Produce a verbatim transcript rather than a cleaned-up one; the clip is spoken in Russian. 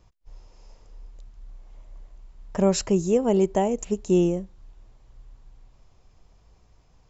крошка ева летает в икее